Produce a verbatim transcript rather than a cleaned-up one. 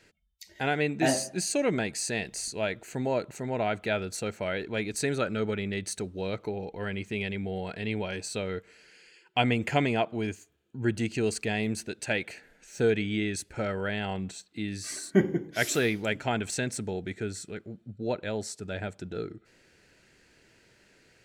And I mean, this uh, this sort of makes sense. Like from what from what I've gathered so far, like it seems like nobody needs to work or, or anything anymore anyway. So, I mean, coming up with ridiculous games that take thirty years per round is actually like kind of sensible, because like what else do they have to do?